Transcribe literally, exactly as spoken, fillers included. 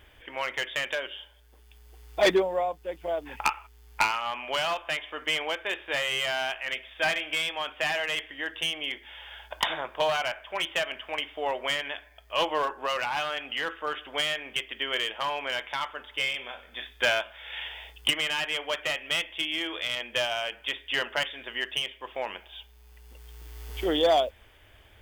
Good morning, Coach Santos. How you doing, Rob? Thanks for having me. Um, well, thanks for being with us. A uh, an exciting game on Saturday for your team. You pull out a twenty-seven twenty-four win over Rhode Island. Your first win. Get to do it at home in a conference game. Just uh, give me an idea of what that meant to you, and uh, just your impressions of your team's performance. Sure. Yeah.